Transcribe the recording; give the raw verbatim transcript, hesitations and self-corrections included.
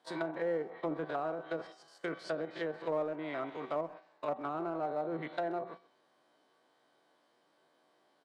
వచ్చిందంటే కొంచెం జాగ్రత్త స్క్రిప్ట్ సెలెక్ట్ చేసుకోవాలని అనుకుంటాం. నాన్న అలా కాదు, హిట్ అయిన